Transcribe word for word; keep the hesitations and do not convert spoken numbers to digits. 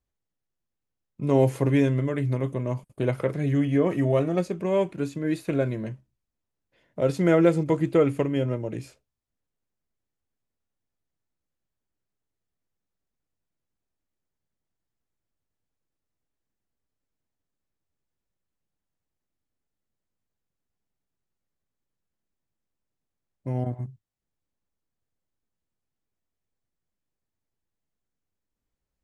No, Forbidden Memories no lo conozco. Y las cartas de Yu-Gi-Oh! Igual no las he probado, pero sí me he visto el anime. A ver si me hablas un poquito del Forbidden Memories. No.